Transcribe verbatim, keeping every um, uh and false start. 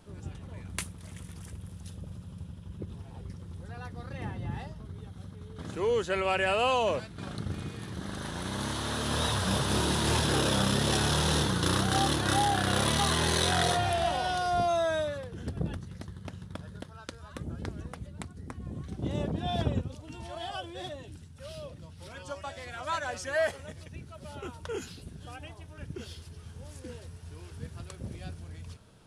Suena la correa ya, ¿eh? Jesús, el variador. Bien, bien, lo puso correr bien. Lo he hecho para que grabarais, ¿eh? Para